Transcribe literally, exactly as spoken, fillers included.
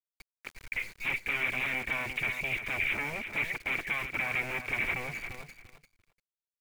Esta variante que existe F U S es parte del programa T F U S.